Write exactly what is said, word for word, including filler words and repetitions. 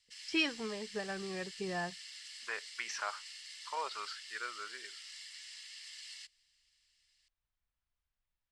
Chismes de la universidad. De visajosos, ¿quieres decir?